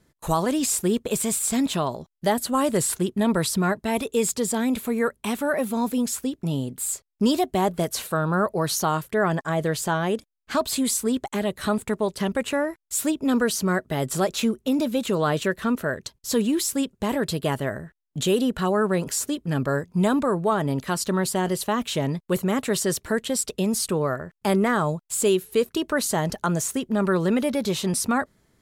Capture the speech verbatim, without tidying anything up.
Quality sleep is essential. That's why the Sleep Number Smart Bed is designed for your ever-evolving sleep needs. Need a bed that's firmer or softer on either side? Helps you sleep at a comfortable temperature? Sleep Number Smart Beds let you individualize your comfort, so you sleep better together. J D Power ranks Sleep Number number one in customer satisfaction with mattresses purchased in-store. And now, save fifty percent on the Sleep Number Limited Edition Smart